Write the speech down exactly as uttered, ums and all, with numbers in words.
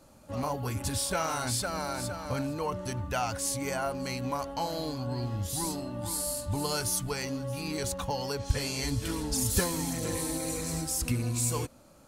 My way to shine, shine. Unorthodox, yeah, I made my own rules. rules. Blood, sweat, and years, call it paying dues. Stay, ski. So